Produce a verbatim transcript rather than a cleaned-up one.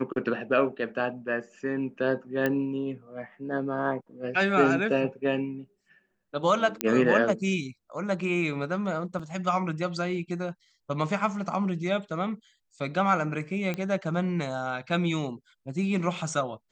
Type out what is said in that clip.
كنت بحبها قوي، كانت بتاعت بس انت تغني واحنا معاك، بس ايوه انت عارف. تغني. انا بقول لك جميلة بقول قوي. لك ايه اقول لك ايه ما دام انت بتحب عمرو دياب زي كده، طب ما في حفله عمرو دياب تمام في الجامعه الامريكيه كده كمان آه، كام يوم، ما تيجي نروحها سوا؟